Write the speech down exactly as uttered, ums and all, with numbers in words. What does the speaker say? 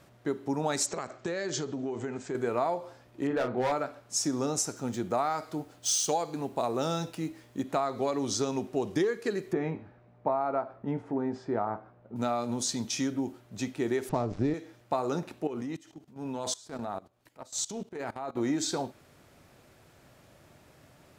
por uma estratégia do governo federal, ele agora se lança candidato, sobe no palanque e está agora usando o poder que ele tem para influenciar na, no sentido de querer fazer palanque político no nosso Senado. Está super errado isso, é um